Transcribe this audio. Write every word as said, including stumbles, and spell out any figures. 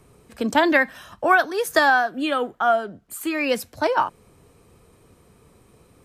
contender, or at least a, you know, a serious playoff